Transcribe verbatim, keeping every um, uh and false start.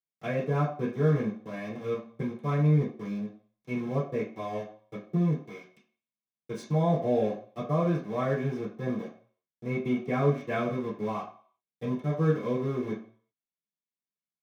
I adopt the German plan of confining the queen in what they call a queen cage. The small hole, about as large as a thimble, may be gouged out of a block, and covered over with